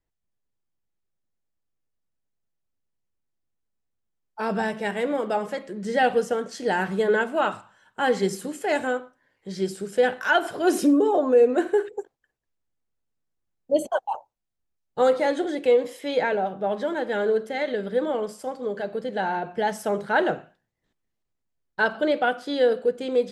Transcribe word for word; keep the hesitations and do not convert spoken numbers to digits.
Ah bah carrément. Bah en fait, déjà le ressenti là, a rien à voir. Ah, j'ai souffert, hein. J'ai souffert affreusement même. Mais ça, en quinze jours, j'ai quand même fait. Alors, bah, déjà, on avait un hôtel vraiment dans le centre, donc à côté de la place centrale. Après, on est parti euh, côté